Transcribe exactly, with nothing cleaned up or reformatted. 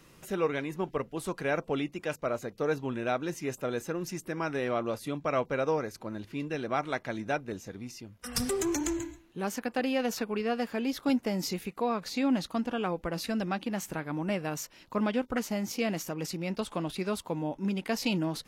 El organismo propuso crear políticas para sectores vulnerables y establecer un sistema de evaluación para operadores con el fin de elevar la calidad del servicio. La Secretaría de Seguridad de Jalisco intensificó acciones contra la operación de máquinas tragamonedas, con mayor presencia en establecimientos conocidos como minicasinos